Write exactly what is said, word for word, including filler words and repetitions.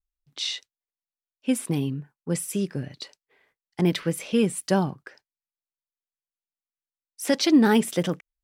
His name was Sigurd, and it was his dog. Such a nice little